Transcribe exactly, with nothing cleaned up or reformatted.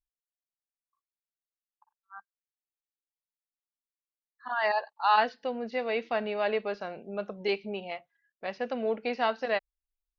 हाँ यार, आज तो मुझे वही फनी वाली पसंद मतलब देखनी है। वैसे तो मूड के हिसाब से रहता